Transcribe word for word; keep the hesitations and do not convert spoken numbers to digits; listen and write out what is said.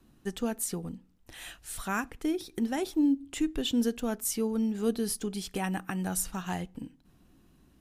Situation. Frag dich, in welchen typischen Situationen würdest du dich gerne anders verhalten?